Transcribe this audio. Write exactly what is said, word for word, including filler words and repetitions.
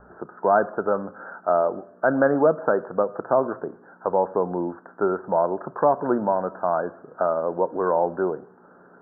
subscribe to them, uh, and many websites about photography have also moved to this model to properly monetize uh, what we're all doing.